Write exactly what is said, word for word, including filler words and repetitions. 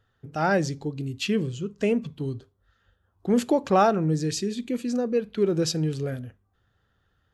mentais e cognitivos o tempo todo, como ficou claro no exercício que eu fiz na abertura dessa newsletter.